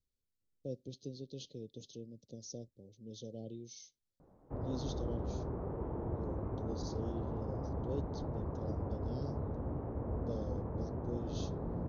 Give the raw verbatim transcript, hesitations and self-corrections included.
Pá, depois tens outras que eu estou extremamente cansado, pá, os meus horários, não existem horários. Eu estou a sair eh, de noite, venho para lá de manhã, para, para depois